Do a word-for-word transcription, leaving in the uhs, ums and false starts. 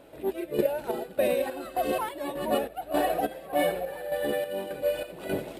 Iya, apa ya?